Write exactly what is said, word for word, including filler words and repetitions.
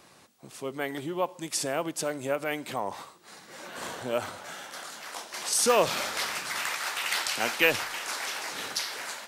Fällt mir eigentlich überhaupt nichts ein, aber ich sagen, Herr Wein kann. Ja. So, danke.